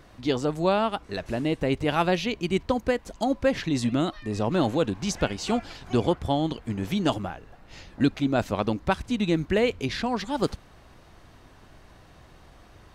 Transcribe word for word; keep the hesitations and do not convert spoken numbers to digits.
Gears of War, la planète a été ravagée et des tempêtes empêchent les humains, désormais en voie de disparition, de reprendre une vie normale. Le climat fera donc partie du gameplay et changera votre